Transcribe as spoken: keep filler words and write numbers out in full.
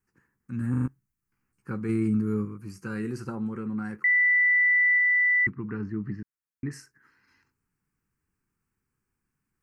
né? Acabei indo visitar eles, eu tava morando na época pro Brasil visitar eles.